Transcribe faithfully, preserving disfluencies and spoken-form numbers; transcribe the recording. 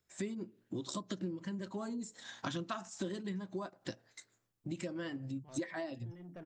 فين وتخطط للمكان ده كويس عشان تعرف تستغل هناك وقتك. دي كمان دي ما دي حاجه. ان انت